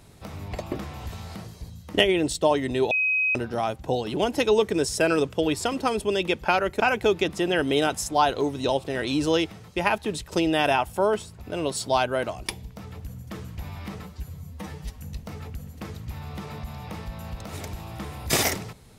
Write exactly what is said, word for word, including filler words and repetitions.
Now you're going to install your new drive pulley. You want to take a look in the center of the pulley. Sometimes when they get powder coat, powder coat gets in there, it may not slide over the alternator easily. If you have to, just clean that out first, then it'll slide right on.